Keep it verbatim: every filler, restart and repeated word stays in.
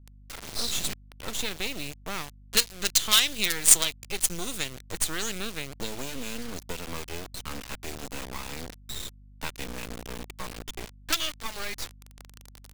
Oh, she's, oh, she had a baby. Wow. The, the time here is like, it's moving. It's really moving. The women with better motives, unhappy with their wives. Happy men don't volunteer. Come on, comrades.